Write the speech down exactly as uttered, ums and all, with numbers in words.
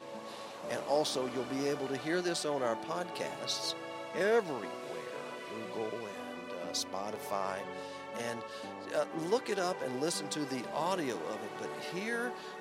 And also, you'll be able to hear this on our podcasts everywhere, Google and uh, Spotify. And uh, look it up and listen to the audio of it. But here